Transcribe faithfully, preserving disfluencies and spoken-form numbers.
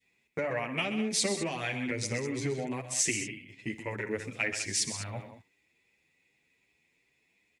"There are none so blind as those who will not see," he quoted with an icy smile.